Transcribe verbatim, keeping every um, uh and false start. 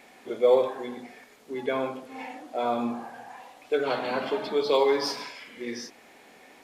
develop. We we don't. Um, they're not natural to us always. These